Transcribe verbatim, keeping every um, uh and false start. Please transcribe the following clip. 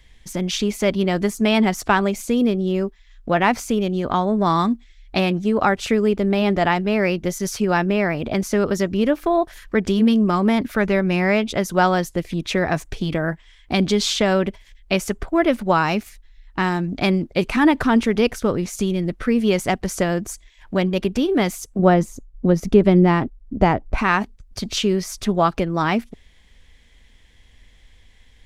And she said, you know, this man has finally seen in you what I've seen in you all along. And you are truly the man that I married. This is who I married. And so it was a beautiful, redeeming moment for their marriage, as well as the future of Peter, and just showed a supportive wife. Um, and it kind of contradicts what we've seen in the previous episodes when Nicodemus was was given that that path to choose to walk in life.